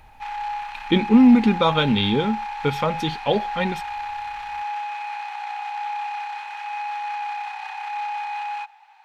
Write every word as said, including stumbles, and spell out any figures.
In unmittelbarer Nähe befand sich auch eine